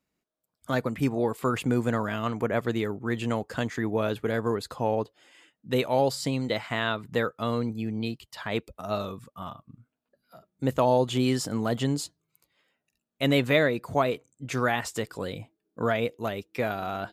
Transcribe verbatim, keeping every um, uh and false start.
like when people were first moving around, whatever the original country was, whatever it was called, they all seem to have their own unique type of um, mythologies and legends. And they vary quite drastically, right? Like, uh,